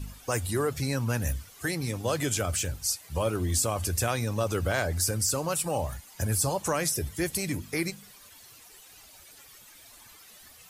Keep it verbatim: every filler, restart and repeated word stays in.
like European linen, premium luggage options, buttery soft Italian leather bags, and so much more. And it's all priced at fifty to eighty